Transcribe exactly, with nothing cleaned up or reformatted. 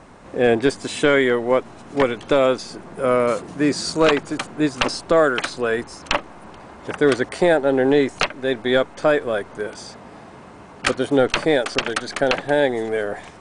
And just to show you what what it does, uh, these slates, these are the starter slates. If there was a cant underneath, they'd be up tight like this. But there's no cant, so they're just kind of hanging there.